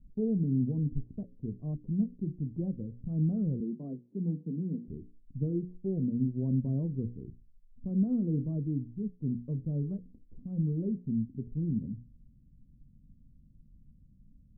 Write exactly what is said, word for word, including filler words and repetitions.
forming one perspective, are connected together primarily by simultaneity, those forming one biography, primarily by the existence of direct time relations between them.